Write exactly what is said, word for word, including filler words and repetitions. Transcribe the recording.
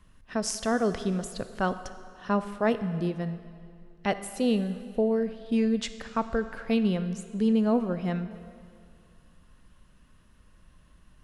How startled he must have felt, how frightened even, at seeing four huge copper craniums leaning over him.